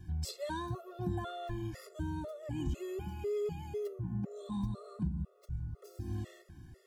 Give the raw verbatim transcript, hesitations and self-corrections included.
将来何以